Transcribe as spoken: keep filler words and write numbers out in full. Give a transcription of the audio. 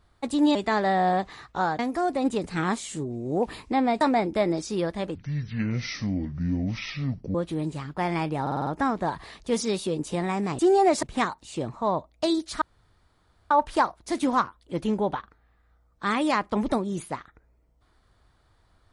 今天回到了呃高等检察署，那么上面的呢是由台北地检署刘世国主任检察官来聊到的，就是选前来买今天的票，选后 A 钞钞票，这句话有听过吧？哎呀，懂不懂意思啊？